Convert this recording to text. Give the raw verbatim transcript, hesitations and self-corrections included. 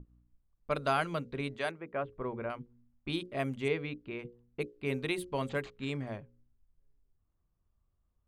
ਪ੍ਰਧਾਨ ਮੰਤਰੀ ਜਨ ਵਿਕਾਸ ਪ੍ਰੋਗਰਾਮ ਪੀ ਐੱਮ ਜੇ ਵੀ ਕੇ ਇੱਕ ਕੇਂਦਰੀ ਸਪਾਂਸਰਡ ਸਕੀਮ ਹੈ।